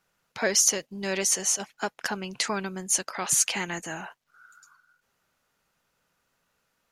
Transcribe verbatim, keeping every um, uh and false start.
posted notices of upcoming tournaments across Canada.